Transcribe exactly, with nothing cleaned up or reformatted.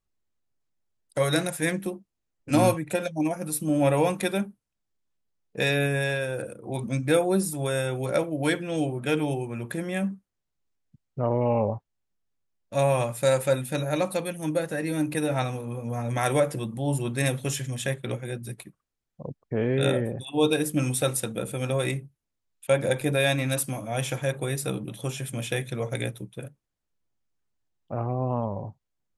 او اللي انا فهمته ان هو امم. بيتكلم عن واحد اسمه مروان كده، آه ومتجوز و... وأبو وابنه جاله لوكيميا. اه. اه ف... فال- فالعلاقة بينهم بقى تقريبا كده على مع مع الوقت بتبوظ، والدنيا بتخش في مشاكل وحاجات زي كده. ف- اوكي. فهو ده اسم المسلسل بقى، فاهم اللي هو ايه؟ فجأة كده يعني ناس م- عايشة حياة كويسة بتخش في مشاكل وحاجات وبتاع. اه.